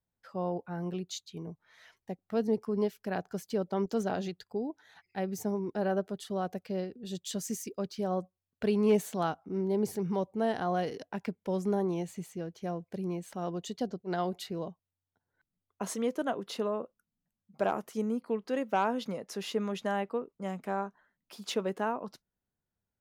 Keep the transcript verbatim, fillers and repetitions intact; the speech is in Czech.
a angličtinu. Tak povedz mi kľudne v krátkosti o tomto zážitku. Aj by som rada počula také, že čo si si odtiaľ priniesla, nemyslím hmotné, ale aké poznanie si si odtiaľ priniesla, alebo čo ťa to naučilo? Asi mě to naučilo brát jiný kultury vážně, což je možná jako nějaká kýčovitá